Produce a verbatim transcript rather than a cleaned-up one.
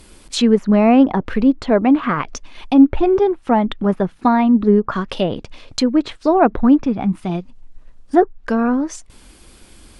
She was wearing a pretty turban hat, and pinned in front was a fine blue cockade, to which Flora pointed and said, "Look, girls."